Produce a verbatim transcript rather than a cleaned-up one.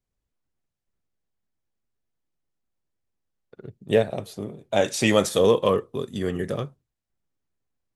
Yeah, absolutely. Uh, so you went solo, or well, you and your dog?